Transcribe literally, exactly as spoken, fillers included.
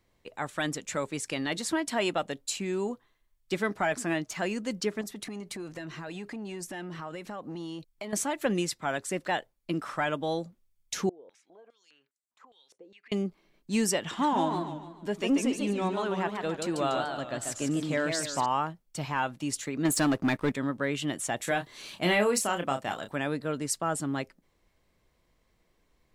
our friends at Trophy Skin. And I just want to tell you about the two different products. I'm going to tell you the difference between the two of them, how you can use them, how they've helped me. And aside from these products, they've got incredible tools, literally tools that you can use at home. The things, the things that you, that you normally would have to go to, to a, like a skincare spa to have these treatments done, like microdermabrasion, et cetera. And I always thought about that. Like when I would go to these spas, I'm like,